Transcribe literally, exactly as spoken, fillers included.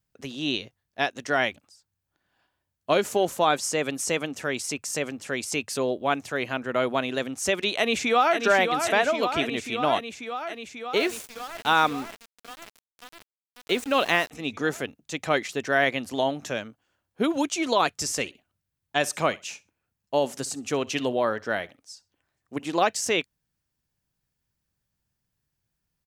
the year at the Dragons. oh four five seven, seven three six, seven three six or one three hundred, oh one, eleven seventy. And if you are a Dragons fan, or look, even if you're not, if um, if not Anthony Griffin to coach the Dragons long term, who would you like to see as coach of the St George Illawarra Dragons? Would you like to see a